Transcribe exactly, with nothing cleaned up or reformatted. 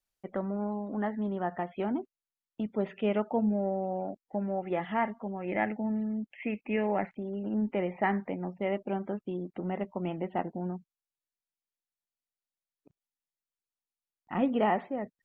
me tomo unas mini vacaciones y pues quiero como, como viajar, como ir a algún sitio así interesante. No sé de pronto si tú me recomiendes alguno. Ay, gracias.